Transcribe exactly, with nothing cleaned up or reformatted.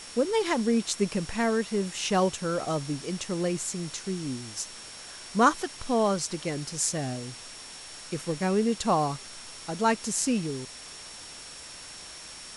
When they had reached the comparative shelter of the interlacing trees, Moffat paused again to say, "If we're going to talk, I'd like to see you."